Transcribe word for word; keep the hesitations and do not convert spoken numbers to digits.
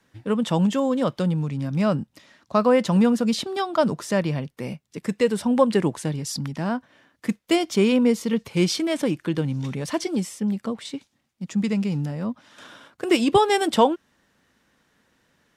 여러분 정조원이 어떤 인물이냐면 과거에 정명석이 십 년간 옥살이 할 때 그때도 성범죄로 옥살이했습니다. 그때 제이엠에스를 대신해서 이끌던 인물이에요. 사진 있습니까 혹시? 준비된 게 있나요? 근데 이번에는 정